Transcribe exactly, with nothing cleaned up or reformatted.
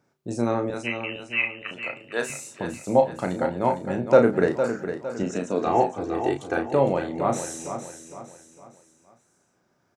リスナーの皆さん、カニカニです。本日もカニカニのメンタルブレイク、人生相談を始めていきたいと思います。